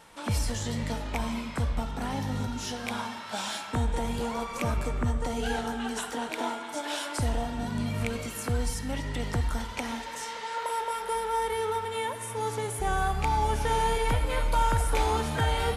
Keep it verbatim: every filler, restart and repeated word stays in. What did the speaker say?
И всю жизнь как паинька по правилам жила. Надоело плакать, надоело мне страдать. Все равно не выйдет, свою смерть предугадать. Мама говорила мне, слушайся мужа, я не послушная.